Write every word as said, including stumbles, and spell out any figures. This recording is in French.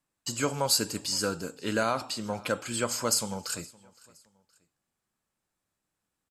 Si durement cet épisode, et la harpe y manqua plusieurs fois son entrée.